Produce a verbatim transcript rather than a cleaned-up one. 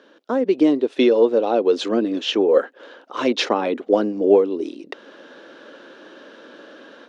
I began to feel that I was running ashore. I tried one more lead.